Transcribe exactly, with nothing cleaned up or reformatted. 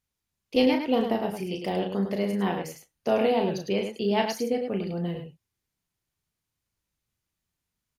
Tiene planta basilical con tres naves, torre a los pies y ábside poligonal.